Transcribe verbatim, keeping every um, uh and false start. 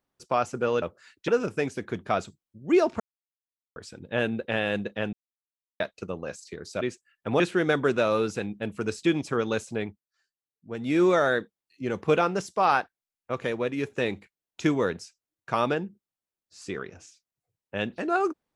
possibility. One of the things that could cause real person and and and get to the list here. So and we'll just remember those. And and for the students who are listening, when you are, you know, put on the spot, okay, what do you think? Two words: common, serious. And and I'll